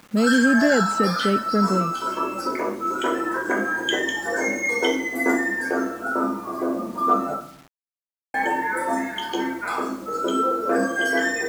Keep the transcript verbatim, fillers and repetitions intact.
Maybe he did, said Jake Brimley.